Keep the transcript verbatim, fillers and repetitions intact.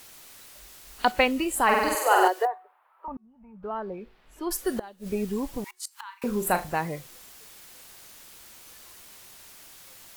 ਅਪੈਂਡੀਸਾਈਟਿਸ ਵਾਲਾ ਦਰਦ ਧੁਨੀ ਦੇ ਦੁਆਲੇ ਸੁਸਤ ਦਰਦ ਦੇ ਰੂਪ ਵਿੱਚ ਜ਼ਾਹਿਰ ਹੋ ਸਕਦਾ ਹੈ।